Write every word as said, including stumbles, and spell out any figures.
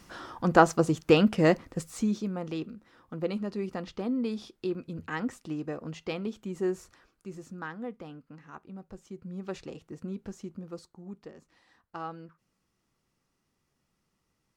Und das, was ich denke, das ziehe ich in mein Leben. Und wenn ich natürlich dann ständig eben in Angst lebe und ständig dieses, dieses Mangeldenken habe, immer passiert mir was Schlechtes, nie passiert mir was Gutes, ähm,